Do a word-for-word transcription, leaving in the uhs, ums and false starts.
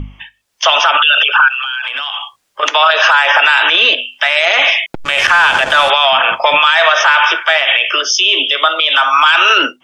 สองสามเดือนที่ผ่านมานี่เนาะเพิ่นบ่ให้ขายขนาดนี้แต่แม่ค้าก็เจ้าว่าความหมายว่าสามสิบแปดนี่คือซีนแต่มันมีน้ำมัน